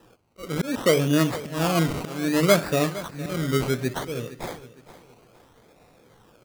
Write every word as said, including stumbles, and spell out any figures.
This element answering a letter to members of the church.